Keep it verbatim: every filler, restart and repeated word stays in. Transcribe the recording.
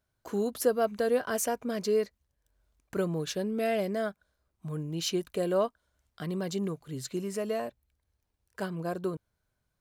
खूब जबाबदाऱ्यो आसात म्हाजेर. प्रमोशन मेळ्ळें ना म्हूण निशेध केलो आनी म्हाजी नोकरीच गेली जाल्यार? कामगार दोन